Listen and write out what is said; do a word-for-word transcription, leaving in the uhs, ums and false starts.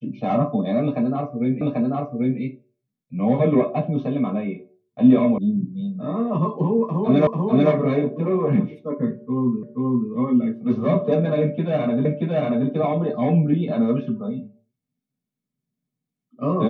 مش هيعرفه. يعني انا اللي خلاني اعرف ابراهيم ايه اللي خلاني اعرف ابراهيم ايه ان هو اللي وقفني وسلم عليا، قال لي عمر. مين مين اه هو هو هو انا اللي لو هو انا اللي لو ابراهيم قلت هو له اللي افتكر هو ده هو ده هو اللي افتكر. بالظبط يا ابني، انا غير كده انا غير كده انا غير كده عمري عمري انا ما بقابلش ابراهيم. اه